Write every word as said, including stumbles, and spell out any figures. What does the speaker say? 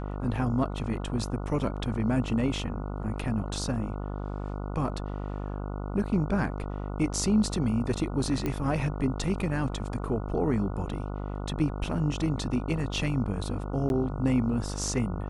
and how much of it was the product of imagination, I cannot say. But, looking back, it seems to me that it was as if I had been taken out of the corporeal body to be plunged into the inner chambers of all nameless sin.